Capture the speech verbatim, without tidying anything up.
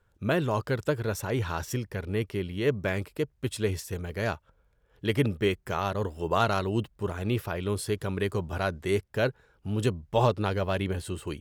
میں لاکر تک رسائی حاصل کرنے کے لیے بینک کے پچھلے حصے میں گیا، لیکن بیکار اور غبار آلود پرانی فائلوں سے کمرے کو بھرا دیکھ کر مجھے بہت ناگواری محسوس ہوئی۔